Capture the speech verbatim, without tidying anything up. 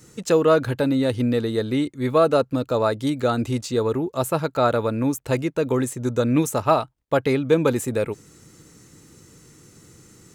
ಚಾಂದಿ ಚೌರ ಘಟನೆಯ ಹಿನ್ನೆಲೆಯಲ್ಲಿ ವಿವಾದಾತ್ಮಕವಾಗಿ ಗಾಂಧೀಜಿಯವರು ಅಸಹಕಾರವನ್ನು ಸ್ಥಗಿತಗೊಳಿಸಿದುದನ್ನೂ ಸಹ ಪಟೇಲ್ ಬೆಂಬಲಿಸಿದರು.